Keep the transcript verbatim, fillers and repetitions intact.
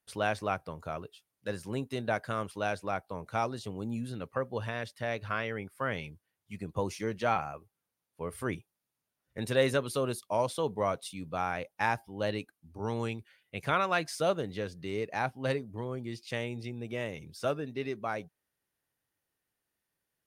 slash locked on college. That is linkedin.com slash locked on college. And when using the purple hashtag hiring frame, you can post your job for free. And today's episode is also brought to you by Athletic Brewing. And kind of like Southern just did, Athletic Brewing is changing the game. Southern did it by